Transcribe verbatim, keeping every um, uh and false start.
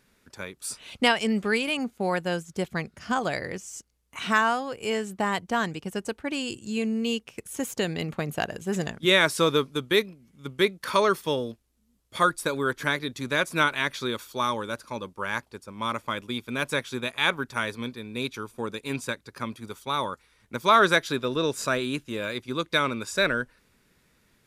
types. Now, in breeding for those different colors, how is that done? Because it's a pretty unique system in poinsettias, isn't it? Yeah, so the, the big the big colorful parts that we're attracted to, that's not actually a flower. That's called a bract. It's a modified leaf, and that's actually the advertisement in nature for the insect to come to the flower. And the flower is actually the little cyathea. If you look down in the center,